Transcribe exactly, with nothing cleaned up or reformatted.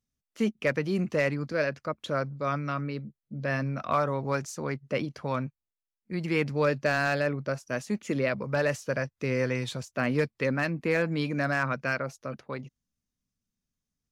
cikket, egy interjút veled kapcsolatban, amiben arról volt szó, hogy te itthon ügyvéd voltál, elutaztál Szicíliába, beleszerettél, és aztán jöttél, mentél, míg nem elhatároztad, hogy